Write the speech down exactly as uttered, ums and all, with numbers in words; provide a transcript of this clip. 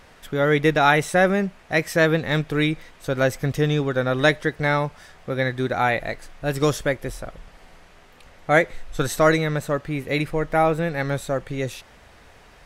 So we already did the i seven, X seven, M three. So let's continue with an electric now. We're going to do the i X. Let's go spec this out. Alright, so the starting M S R P is eighty-four thousand. M S R P is